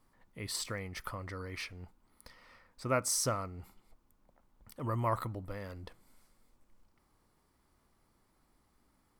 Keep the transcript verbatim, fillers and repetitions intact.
a strange conjuration. So that's Sun, a remarkable band.